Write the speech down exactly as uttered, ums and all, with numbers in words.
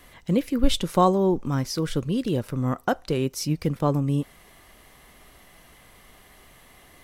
And if you wish to follow my social media for more updates, you can follow me